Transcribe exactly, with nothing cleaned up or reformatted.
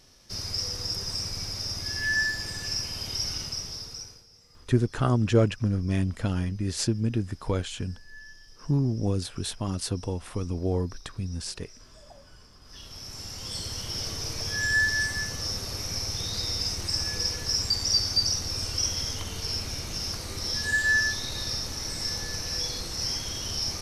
To the calm judgment of mankind is submitted the question, who was responsible for the war between the states?